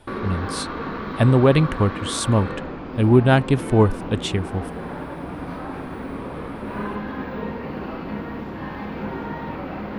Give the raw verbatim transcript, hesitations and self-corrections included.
and the wedding torches smoked and would not give forth a cheerful flame.